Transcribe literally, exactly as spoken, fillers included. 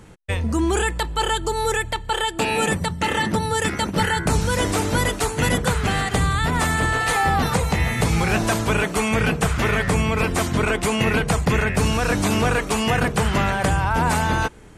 गुम्मुर टप्पर गुम्मुर टप्पर गुम्मुर टप्पर गुम्मुर टप्पर गुम्मुर गुम्मुर गुम्मुर गुम्मारा गुम्मुर टप्पर गुम्मुर टप्पर गुम्मुर टप्पर गुम्मुर टप्पर गुम्मुर गुम्मुर गुम्मुर गुम्मारा।